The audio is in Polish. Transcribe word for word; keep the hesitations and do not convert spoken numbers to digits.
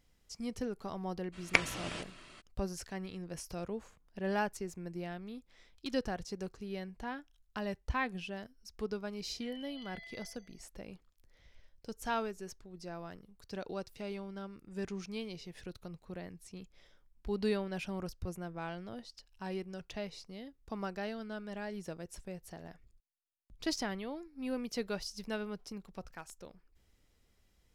Nie tylko o model biznesowy, pozyskanie inwestorów, relacje z mediami i dotarcie do klienta, ale także zbudowanie silnej marki osobistej. To cały zespół działań, które ułatwiają nam wyróżnienie się wśród konkurencji, budują naszą rozpoznawalność, a jednocześnie pomagają nam realizować swoje cele. Cześć Aniu, miło mi Cię gościć w nowym odcinku podcastu.